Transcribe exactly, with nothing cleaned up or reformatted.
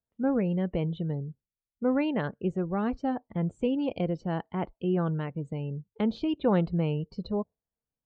Marina Benjamin. Marina is a writer and senior editor at Aeon magazine, and she joined me to talk